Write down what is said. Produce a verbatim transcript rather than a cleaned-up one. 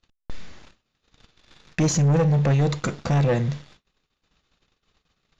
Песню Мирона поет Карен.